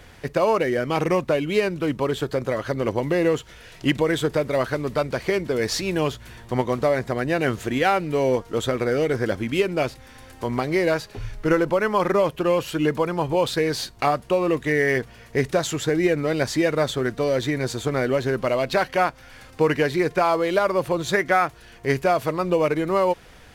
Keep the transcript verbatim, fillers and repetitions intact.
esta hora, y además rota el viento, y por eso están trabajando los bomberos, y por eso están trabajando tanta gente, vecinos, como contaban esta mañana, enfriando los alrededores de las viviendas con mangueras, pero le ponemos rostros, le ponemos voces a todo lo que está sucediendo en la sierra, sobre todo allí en esa zona del Valle de Parabachasca, porque allí está Abelardo Fonseca, está Fernando Barrionuevo.